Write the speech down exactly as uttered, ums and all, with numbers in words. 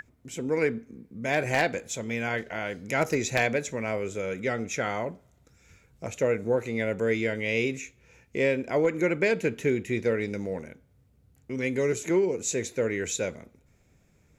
some really bad habits. I mean, I, I got these habits when I was a young child. I started working at a very young age, and I wouldn't go to bed till two, two thirty in the morning, and then go to school at six thirty or seven.